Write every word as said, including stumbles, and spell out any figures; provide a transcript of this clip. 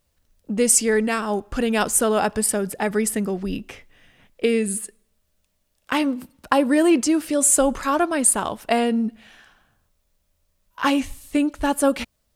this year now, putting out solo episodes every single week, is I'm I really do feel so proud of myself, and I think that's okay.